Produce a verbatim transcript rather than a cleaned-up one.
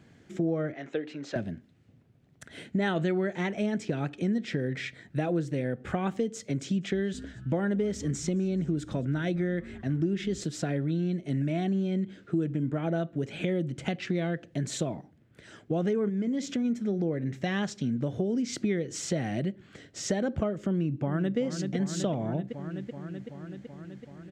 four and thirteen seven. Now there were at Antioch in the church that was there prophets and teachers, Barnabas and Simeon, who was called Niger, and Lucius of Cyrene, and Manaen, who had been brought up with Herod the Tetrarch, and Saul. While they were ministering to the Lord and fasting, the Holy Spirit said, "Set apart for me Barnabas, Barnabas and Saul." Barnabas, Barnabas, Barnabas, Barnabas,